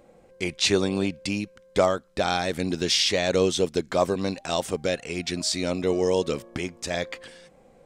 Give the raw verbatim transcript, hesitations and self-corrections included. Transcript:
A chillingly deep, dark dive into the shadows of the government alphabet agency underworld of big tech